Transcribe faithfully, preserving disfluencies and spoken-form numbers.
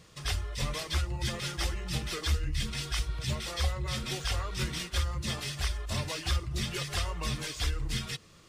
Para luego Laredo y Monterrey, bajar a la costa mexicana, a bailar cumbia hasta amanecer.